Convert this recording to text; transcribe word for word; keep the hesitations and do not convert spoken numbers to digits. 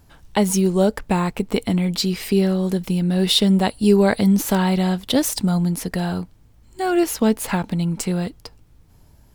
As you look back at the energy field of the emotion that you were inside of just moments ago, notice what's happening to it.